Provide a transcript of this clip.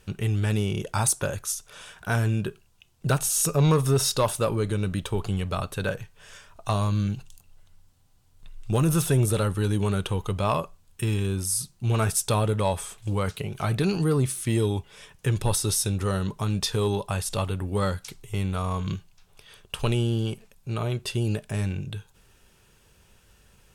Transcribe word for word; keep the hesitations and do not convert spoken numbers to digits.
in many aspects. And that's some of the stuff that we're going to be talking about today. Um, one of the things that I really want to talk about is when I started off working. I didn't really feel imposter syndrome until I started work in um, twenty nineteen end.